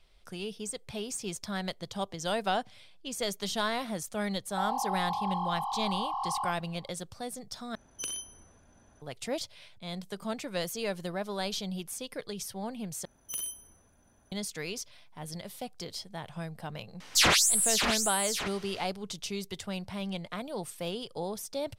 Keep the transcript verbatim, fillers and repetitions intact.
Clear, he's at peace. His time at the top is over. He says the Shire has thrown its arms around him and wife Jenny, describing it as a pleasant time. Electorate, and the controversy over the revelation he'd secretly sworn himself ministries hasn't affected that homecoming. And first home buyers will be able to choose between paying an annual fee or stamp